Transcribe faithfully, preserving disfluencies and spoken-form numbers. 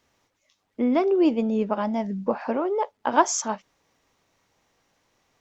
Llan widen yebɣan ad buḥrun ɣas ɣef